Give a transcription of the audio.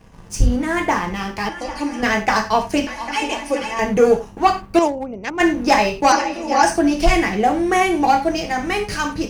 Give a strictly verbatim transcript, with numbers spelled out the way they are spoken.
ชี้หน้าด่านางการทำงานการออฟฟิศให้เด็กฝึกงานดูว่ากรูเนี่ยนะมันใหญ่กว่าบอสคนนี้แค่ไหนแล้วแม่งบอสคนนี้นะแม่งทำผิด